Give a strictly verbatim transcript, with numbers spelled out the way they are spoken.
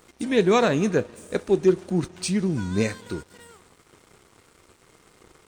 E melhor ainda é poder curtir um neto.